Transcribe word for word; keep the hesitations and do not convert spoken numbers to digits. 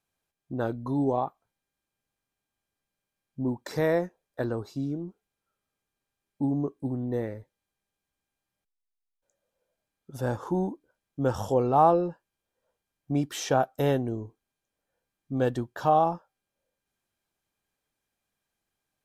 Nagua, Mukeh Elohim Umuneh. Vehu mecholal mipsha'enu, Meduka